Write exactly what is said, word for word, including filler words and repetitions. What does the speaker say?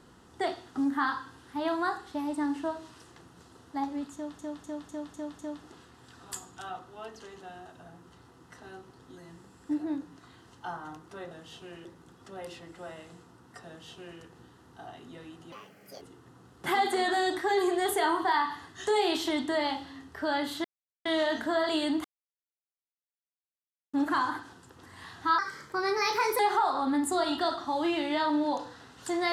对，嗯，好，还有吗？谁还想说？来 ，Rachel， 就就就就就。呃，我觉得呃，可怜，嗯哼，啊、呃，对的是，对是对，可是呃有一点。他觉得柯林的想法对是对，可是柯林很好。好，我们来看最后，我们做一个口语任务，现在。